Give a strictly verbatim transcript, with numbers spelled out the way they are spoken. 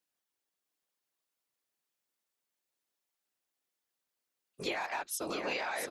Yeah, absolutely. I